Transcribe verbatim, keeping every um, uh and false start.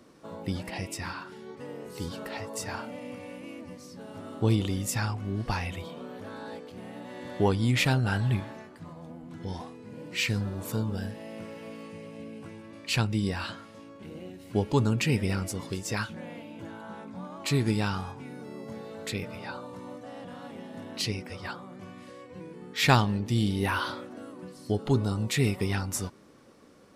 离开家，离开家，我已离家五百里。我衣衫褴褛，我身无分文。上帝呀，我不能这个样子回家，这个样，这个样，这个样。上帝呀，我不能这个样子。